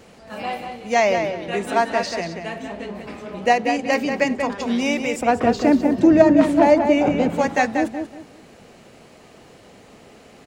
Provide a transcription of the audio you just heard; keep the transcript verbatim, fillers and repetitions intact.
Yael, Bezrat Hashem. David, David Ben Fortuné, Bezrat Hashem, pour tout le Ham Israël et Refuat Haguf.